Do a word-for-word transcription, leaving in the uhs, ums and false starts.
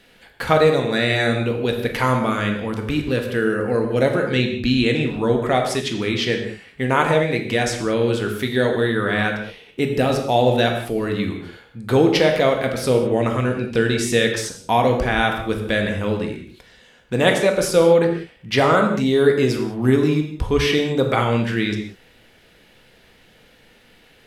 cut in a land with the combine or the beet lifter or whatever it may be, any row crop situation, you're not having to guess rows or figure out where you're at. It does all of that for you. Go check out episode one thirty-six, Autopath with Ben Hildy. The next episode, John Deere is really pushing the boundaries